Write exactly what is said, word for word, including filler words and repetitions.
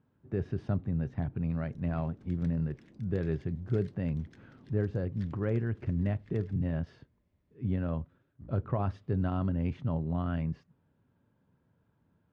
This is something that's happening right now, even in the, that is a good thing. There's a greater connectiveness, you know, across denominational lines.